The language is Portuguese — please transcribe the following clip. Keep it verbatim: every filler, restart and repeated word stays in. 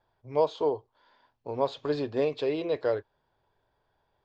o nosso, o nosso presidente aí, né, cara?